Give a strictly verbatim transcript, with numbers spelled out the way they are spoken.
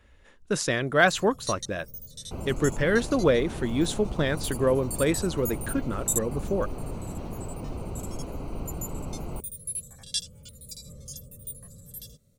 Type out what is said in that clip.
The sandgrass works like that. It prepares the way for useful plants to grow in places where they could not grow before.